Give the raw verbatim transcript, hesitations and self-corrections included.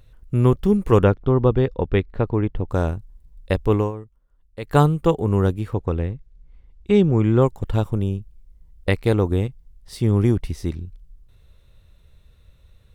নতুন প্ৰডাক্টৰ বাবে অপেক্ষা কৰি থকা এপলৰ একান্ত অনুৰাগীসকলে এই মূল্যৰ কথা শুনি একেলগে চিঞৰি উঠিছিল।